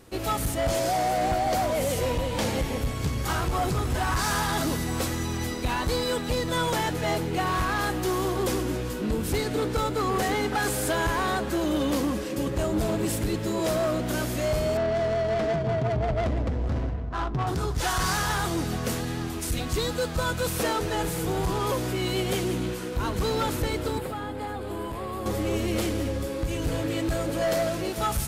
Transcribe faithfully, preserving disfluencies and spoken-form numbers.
E você, amor no carro, carinho que não é pecado, no vidro todo embaçado, o teu nome escrito outra vez. Amor no carro, sentindo todo o seu perfume, a lua feito um vagalume, iluminando eu e você.